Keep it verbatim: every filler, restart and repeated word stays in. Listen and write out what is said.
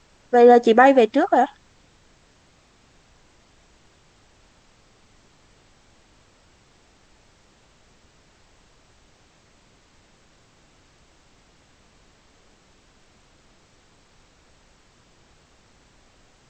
Vậy là chị bay về trước hả?